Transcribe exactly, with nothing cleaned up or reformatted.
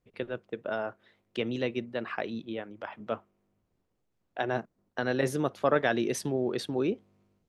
كده بتبقى جميلة جدا حقيقي، يعني بحبها. انا انا لازم اتفرج عليه. اسمه اسمه ايه؟